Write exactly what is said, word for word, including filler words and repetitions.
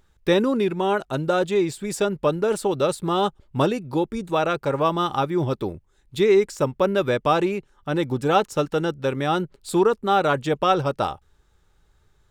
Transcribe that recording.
તેનું નિર્માણ અંદાજે ઈસવીસન પંદરસો દસમાં મલિક ગોપી દ્વારા કરવામાં આવ્યું હતું, જે એક સંપન્ન વેપારી અને ગુજરાત સલ્તનત દરમિયાન સુરતના રાજ્યપાલ હતા.